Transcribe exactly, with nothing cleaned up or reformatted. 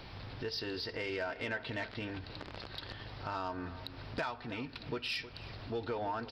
This is a uh, interconnecting um, balcony, which will go on